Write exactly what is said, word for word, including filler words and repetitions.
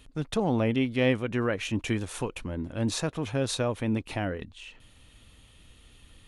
The tall lady gave a direction to the footman and settled herself in the carriage.